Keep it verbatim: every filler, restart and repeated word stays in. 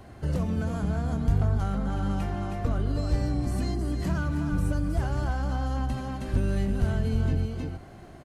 จมน้ำตาก่อนลืมสิ้นคำสัญญาเคยให้